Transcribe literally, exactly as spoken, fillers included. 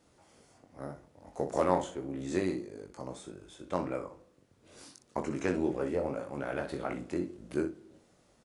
Hein, en comprenant ce que vous lisez pendant ce, ce temps de l'Avent. En tous les cas, nous, au Bréviaire, on a, on a l'intégralité de